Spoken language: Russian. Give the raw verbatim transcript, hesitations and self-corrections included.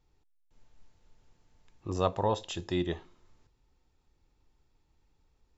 запрос четыре